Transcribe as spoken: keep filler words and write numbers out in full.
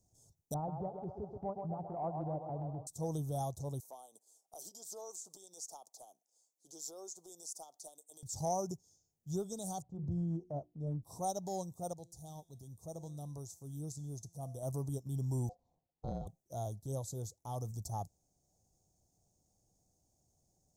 Now, I get the six point. I'm not going to argue that. I think it's totally valid, totally fine. Uh, he deserves to be in this top ten. He deserves to be in this top ten, and it's hard. You're going to have to be uh, an incredible, incredible talent with incredible numbers for years and years to come to ever get me to move uh, uh, Gale Sayers out of the top.